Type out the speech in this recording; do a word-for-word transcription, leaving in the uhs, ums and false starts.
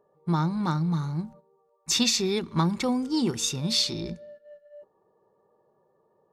忙忙忙，其实忙中亦有闲时。